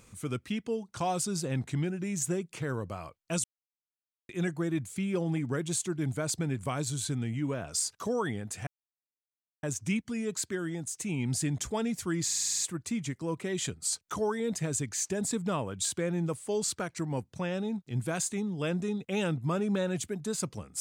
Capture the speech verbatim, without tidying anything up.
for the people, causes, and communities they care about. As integrated fee-only registered investment advisors in the U S, Corient has deeply experienced teams in twenty-three strategic locations. Corient has extensive knowledge spanning the full spectrum of planning, investing, lending, and money management disciplines.